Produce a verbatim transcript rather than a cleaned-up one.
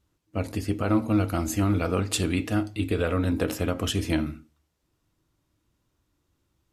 Participaron con la canción "La Dolce Vita" y quedaron en tercera posición.